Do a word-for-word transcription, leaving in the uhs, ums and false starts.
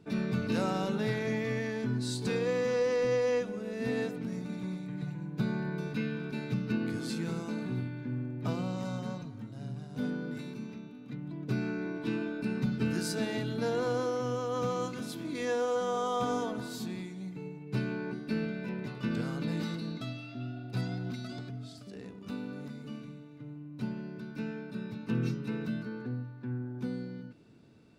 Darling, stay with me, 'cause you're all I need. This ain't love, it's pure to see. Darling, stay with me.